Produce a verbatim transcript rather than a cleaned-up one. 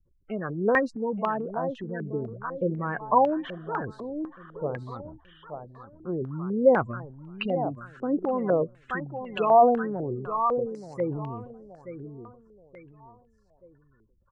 And a nice nobody I should have been in my own house, cried Mother. I never can be thankful enough to darling Molly for saving me.